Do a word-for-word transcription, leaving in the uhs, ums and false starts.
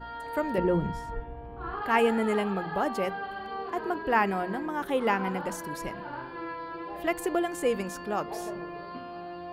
from the loans. Kaya na nilang mag-budget at magplano ng mga kailangan na gastusin. Flexible ang savings clubs.